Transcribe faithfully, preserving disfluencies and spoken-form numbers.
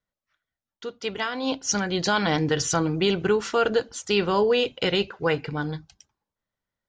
Tutti i brani sono di Jon Anderson, Bill Bruford, Steve Howe e Rick Wakeman.